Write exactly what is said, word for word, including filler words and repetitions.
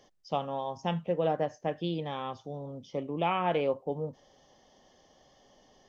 sono sempre con la testa china su un cellulare o comunque